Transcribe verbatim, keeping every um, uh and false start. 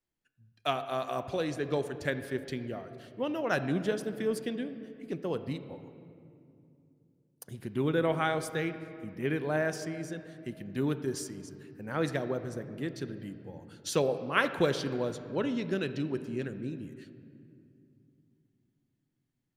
Uh, uh, uh, plays that go for ten, fifteen yards. You want to know what I knew Justin Fields can do? He can throw a deep ball. He could do it at Ohio State. He did it last season. He can do it this season. And now he's got weapons that can get to the deep ball. So my question was, what are you going to do with the intermediate?